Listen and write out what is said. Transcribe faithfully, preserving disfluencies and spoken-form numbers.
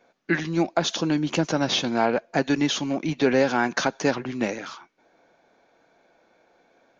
L'Union astronomique internationale a donné son nom idolaire à un cratère lunaire.